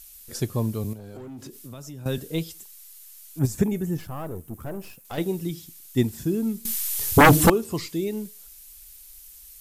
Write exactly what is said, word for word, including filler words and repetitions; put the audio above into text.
kommt. Und, ja. und was ich halt echt, das finde ich ein bisschen schade. Du kannst eigentlich den Film voll verstehen,